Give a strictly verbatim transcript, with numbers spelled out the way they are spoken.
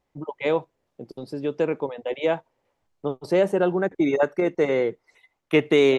un bloqueo. Entonces yo te recomendaría, no sé, hacer alguna actividad que te, que te